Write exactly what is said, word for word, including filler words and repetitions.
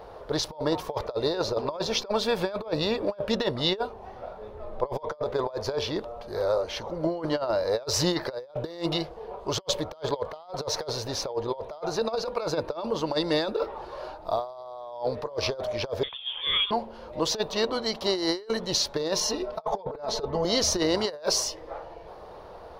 principalmente Fortaleza, nós estamos vivendo aí uma epidemia provocada pelo Aedes aegypti, é a chikungunya, é a zika, é a dengue, os hospitais lotados, as casas de saúde lotadas, e nós apresentamos uma emenda a um projeto que já veio no sentido de que ele dispense a cobrança do I C M S